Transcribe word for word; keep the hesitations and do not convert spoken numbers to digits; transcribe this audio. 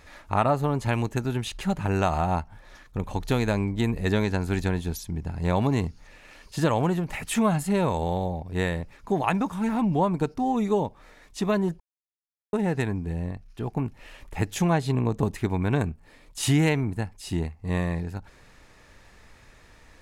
알아서는 잘 못해도 좀 시켜달라. 그런 걱정이 담긴 애정의 잔소리 전해주셨습니다. 예, 어머니. 진짜 어머니 좀 대충 하세요. 예. 그거 완벽하게 하면 뭐합니까? 또 이거 집안일 또 해야 되는데 조금 대충 하시는 것도 어떻게 보면은 지혜입니다. 지혜. 예. 그래서